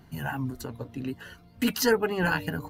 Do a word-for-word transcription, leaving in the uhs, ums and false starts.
राम्रो छ, कतिले पिक्चर पनि राखेर